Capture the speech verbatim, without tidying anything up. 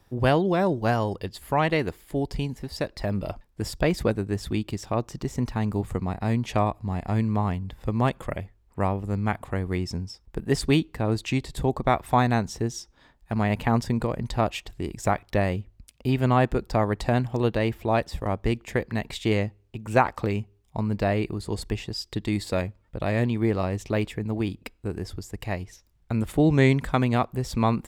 Well, well, well, it's Friday the fourteenth of September. The space weather this week is hard to disentangle from my own chart, my own mind, for micro rather than macro reasons. But this week I was due to talk about finances, and my accountant got in touch to the exact day. Eve and I booked our return holiday flights for our big trip next year, exactly on the day it was auspicious to do so, but I only realised later in the week that this was the case. And the full moon coming up this month